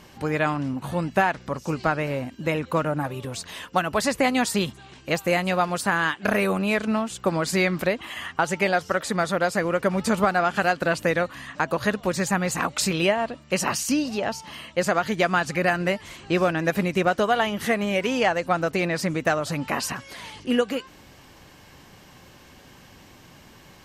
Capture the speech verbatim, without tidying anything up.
pudieron juntar por culpa de, del coronavirus. Bueno, pues este año sí, este año vamos a reunirnos como siempre, así que en las próximas horas seguro que muchos van a bajar al trastero a coger pues esa mesa auxiliar, esas sillas, esa vajilla más grande y bueno, en definitiva toda la ingeniería de cuando tienes invitados en casa. Y lo que